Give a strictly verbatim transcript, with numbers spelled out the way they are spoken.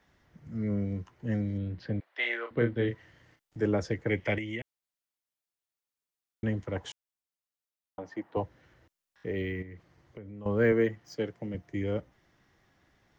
mm, en sentido pues de, de la Secretaría, una infracción de tránsito eh, pues no debe ser cometida